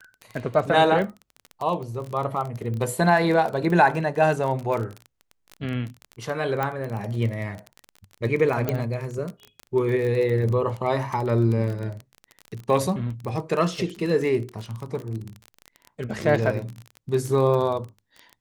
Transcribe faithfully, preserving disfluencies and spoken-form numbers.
انت بتعرف لا تعمل لا كريب؟ اه بالظبط بعرف اعمل كريب، بس انا ايه بقى، بجيب العجينه جاهزه من بره. امم. مش انا اللي بعمل العجينه يعني، بجيب العجينه تمام. جاهزه، وبروح رايح على ال- الطاسه، امم. بحط رشه كده زيت عشان خاطر ال... البخاخه ال... دي. بالظبط.